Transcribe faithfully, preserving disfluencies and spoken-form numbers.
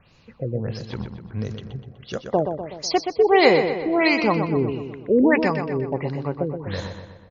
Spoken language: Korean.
엘엠에스 좀 안내 좀 해주십시오. 십칠 일 토요일 경기, 오늘 경기가 되는 거죠. 네.